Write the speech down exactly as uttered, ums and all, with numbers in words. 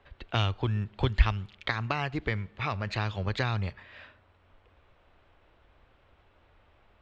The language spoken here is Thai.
เอ่อคุณคุณทำการบ้านที่เป็นพระบัญชาของพระเจ้าเนี่ย